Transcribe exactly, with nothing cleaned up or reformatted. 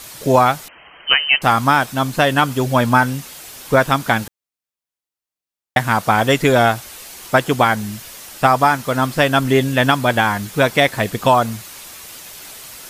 ครัวสามารถนำใส่น้ำอยู่ห้วยมันเพื่อทำการหาปลาได้เถื่อปัจจุบันชาวบ้านก็นำใส่น้ำลิ้นและน้ำบาดาลเพื่อแก้ไขไปก่อน